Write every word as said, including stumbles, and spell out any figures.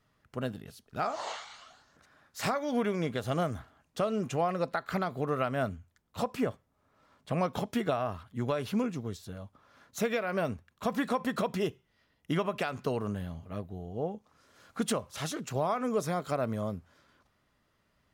보내드리겠습니다. 사구구육님께서는 전 좋아하는 거 딱 하나 고르라면 커피요. 정말 커피가 육아에 힘을 주고 있어요. 세 개라면 커피 커피 커피 이거밖에 안 떠오르네요 라고. 그렇죠. 사실 좋아하는 거 생각하라면